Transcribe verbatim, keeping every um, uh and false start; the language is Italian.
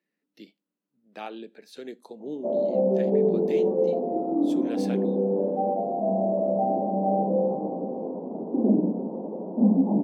dalle persone comuni e dai più potenti sulla salute.